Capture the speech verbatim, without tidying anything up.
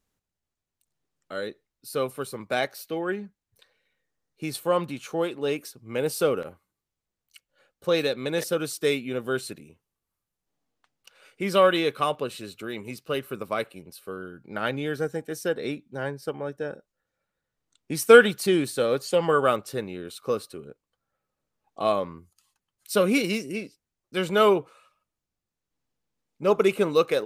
All right. So for some backstory, he's from Detroit Lakes, Minnesota. Played at Minnesota State University. He's already accomplished his dream. He's played for the Vikings for nine years, I think they said. Eight, nine, something like that. He's thirty-two, so it's somewhere around ten years, close to it. Um, so he, he, he there's no, nobody can look at